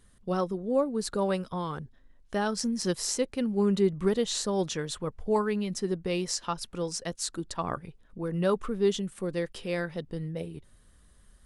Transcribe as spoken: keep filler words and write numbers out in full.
While the war was going on, thousands of sick and wounded British soldiers were pouring into the base hospitals at Scutari, where no provision for their care had been made.